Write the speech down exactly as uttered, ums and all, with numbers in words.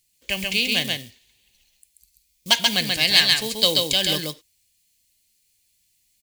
trong trí mình, bắt mình phải làm phu tù cho luật.